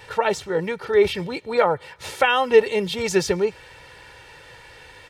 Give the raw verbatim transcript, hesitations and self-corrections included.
Christ. We are a new creation. We, we are founded in Jesus, and we